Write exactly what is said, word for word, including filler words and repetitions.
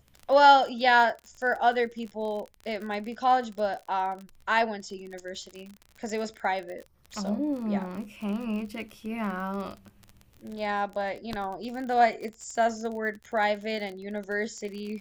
Well, yeah, for other people, it might be college, but um, I went to university because it was private. So, oh, yeah. Okay, check you out. Yeah, but, you know, even though I, it says the word private and university,